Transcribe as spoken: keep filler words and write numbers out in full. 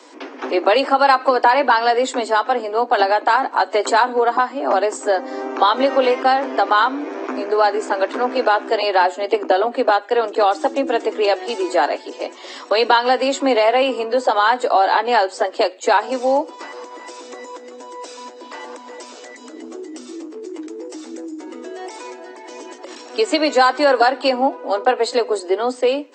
ये बड़ी खबर आपको बता रहे बांग्लादेश में, जहां पर हिंदुओं पर लगातार अत्याचार हो रहा है और इस मामले को लेकर तमाम हिंदुवादी संगठनों की बात करें, राजनीतिक दलों की बात करें, उनकी ओर से अपनी प्रतिक्रिया भी दी जा रही है। वहीं बांग्लादेश में रह रहे हिंदू समाज और अन्य अल्पसंख्यक, चाहे वो किसी भी जाति और वर्ग के हों, उन पर पिछले कुछ दिनों से